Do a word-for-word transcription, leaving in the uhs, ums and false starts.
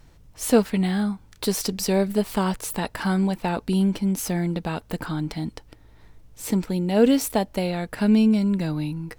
So for now, just observe the thoughts that come without being concerned about the content. Simply notice that they are coming and going.